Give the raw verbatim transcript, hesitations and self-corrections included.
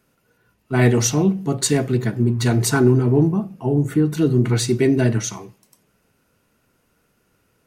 L'aerosol pot ser aplicat mitjançant una bomba o un filtre d'un recipient d'aerosol.